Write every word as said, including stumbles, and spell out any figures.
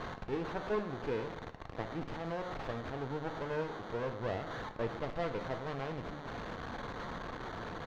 এইসকল লোকে পাকিস্তানত সংখ্যালঘুসকলৰ ওপৰত হোৱা অত্যাচাৰ দেখা পোৱা নাই নেকি?